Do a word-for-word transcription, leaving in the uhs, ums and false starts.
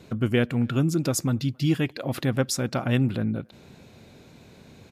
Bewertungen drin sind, dass man die direkt auf der Webseite einblendet.